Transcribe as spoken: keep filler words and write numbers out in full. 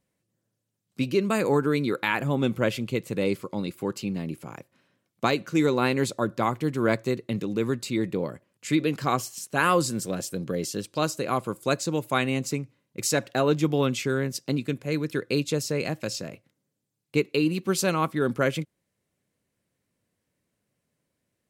Begin by ordering your at-home impression kit today for only fourteen ninety-five dollars. Byte Clear aligners are doctor-directed and delivered to your door. Treatment costs thousands less than braces, plus they offer flexible financing, accept eligible insurance, and you can pay with your H S A F S A. Get eighty percent off your impression